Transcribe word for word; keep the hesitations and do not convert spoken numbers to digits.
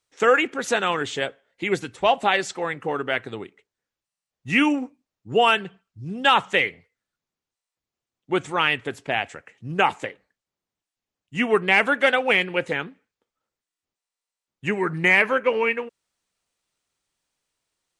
thirty percent ownership. He was the twelfth highest scoring quarterback of the week. You won nothing with Ryan Fitzpatrick. Nothing. You were never going to win with him. You were never going to win.